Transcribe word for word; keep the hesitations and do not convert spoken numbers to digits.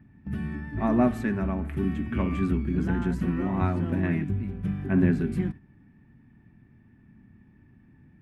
I love seeing that old footage of Cold Chisel because they're just a wild band, and there's a